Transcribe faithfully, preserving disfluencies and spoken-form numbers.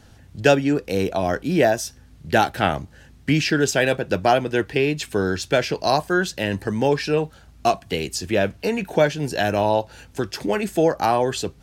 W A R E S dot com. Be sure to sign up at the bottom of their page for special offers and promotional updates. If you have any questions at all, for twenty-four hour support,